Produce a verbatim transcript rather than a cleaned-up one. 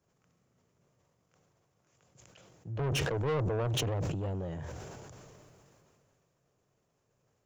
Дочь кого была вчера пьяная?